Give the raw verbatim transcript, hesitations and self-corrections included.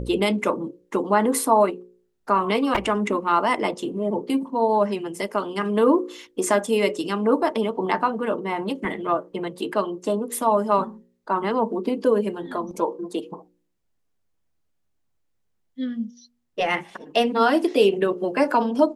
chị nên trụng trụng qua nước sôi. Còn nếu như mà trong trường hợp á, là chị mua hủ tiếu khô thì mình sẽ cần ngâm nước. Thì sau khi mà chị ngâm nước á, thì nó cũng đã có một cái độ mềm nhất định rồi, thì mình chỉ cần chan nước sôi thôi. Còn nếu mà hủ tiếu tươi thì mình cần trụng chị. Ừ. Dạ, em mới tìm được một cái công thức